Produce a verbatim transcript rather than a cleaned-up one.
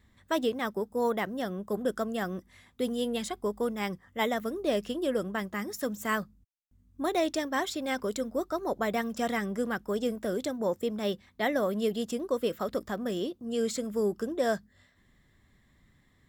Vai diễn nào của cô đảm nhận cũng được công nhận. Tuy nhiên, nhan sắc của cô nàng lại là vấn đề khiến dư luận bàn tán xôn xao. Mới đây, trang báo Sina của Trung Quốc có một bài đăng cho rằng gương mặt của Dương Tử trong bộ phim này đã lộ nhiều di chứng của việc phẫu thuật thẩm mỹ như sưng vù cứng đơ.